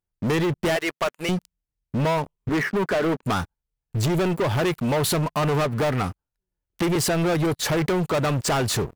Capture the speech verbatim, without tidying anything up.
मेरी प्यारी पत्नी, म विष्णुका रूपमा जीवनको हरेक मौसम अनुभव गर्न तिमीसँग यो छैटौं कदम चाल्छु।